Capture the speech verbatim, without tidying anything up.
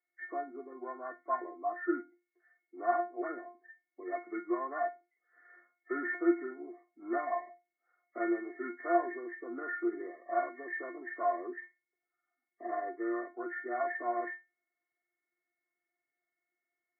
sons of them will not follow. Lashut, not land. We have to be grown up. He's speaking now. And then he tells us the mystery here of the seven stars, uh, there, which thou sawest